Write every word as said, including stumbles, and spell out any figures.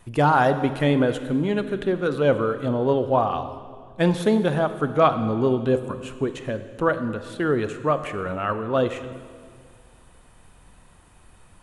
The guide became as communicative as ever in a little while, and seemed to have forgotten the little difference which had threatened a serious rupture in our relation.